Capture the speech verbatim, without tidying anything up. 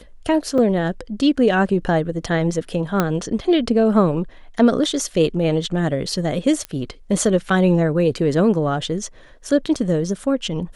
Counselor Knapp, deeply occupied with the times of King Hans, intended to go home, and malicious fate managed matters so that his feet, instead of finding their way to his own galoshes, slipped into those of Fortune.